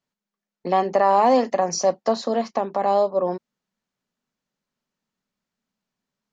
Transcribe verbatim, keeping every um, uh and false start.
La entrada del transepto sur está amparado por un ventanal.